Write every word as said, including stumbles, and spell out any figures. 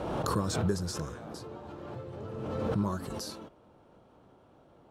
across business lines, markets,